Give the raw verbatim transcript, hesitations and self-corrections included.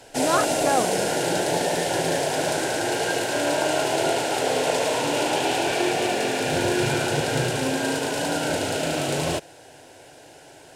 Not going.